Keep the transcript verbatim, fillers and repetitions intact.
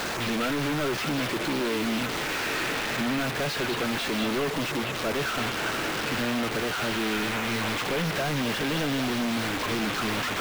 de manos de una vecina que tuve en, en una casa que cuando se mudó con su pareja, que era una pareja de, de unos cuarenta años, él era un hombre muy melancólico,